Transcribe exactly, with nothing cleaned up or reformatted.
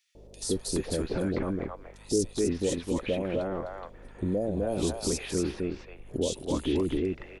This is her coming. This is what she found. Now, let's see what you did.